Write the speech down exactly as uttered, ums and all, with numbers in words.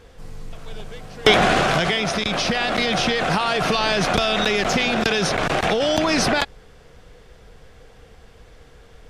With a victory against the Championship high flyers Burnley, a team that has always managed